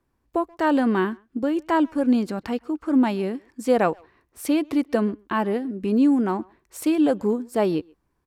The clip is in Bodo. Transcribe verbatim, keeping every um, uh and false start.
पकतालमआ बै तालफोरनि जथायखौ फोरमायो जेराव से धृतम आरो बिनि उनाव से लघु जायो।